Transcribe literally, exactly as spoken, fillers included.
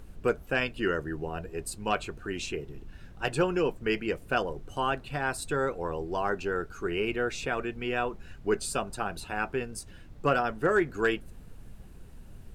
But thank you, everyone. It's much appreciated. I don't know if maybe a fellow podcaster or a larger creator shouted me out, which sometimes happens, but I'm very grateful